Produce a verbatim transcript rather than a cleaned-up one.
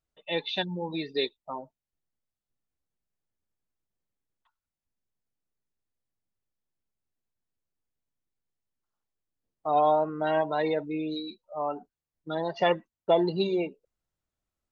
Action movies देखता हूँ। आ, मैं भाई अभी आ, मैंने शायद कल ही